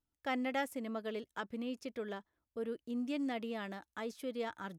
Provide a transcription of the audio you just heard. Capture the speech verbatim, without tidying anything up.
കന്നഡ സിനിമകളിൽ അഭിനയിച്ചിട്ടുള്ള ഒരു ഇന്ത്യൻ നടിയാണ് ഐശ്വര്യ അർജുൻ.